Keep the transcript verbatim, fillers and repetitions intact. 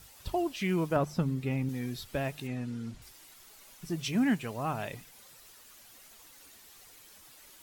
told you about some game news back in, was it June or July?